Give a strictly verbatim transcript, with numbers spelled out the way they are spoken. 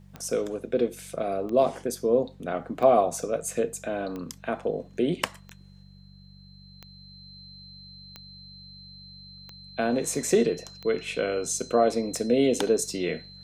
So with a bit of uh, luck, this will now compile. So let's hit um, Apple B. And it succeeded, which is surprising to me as it is to you.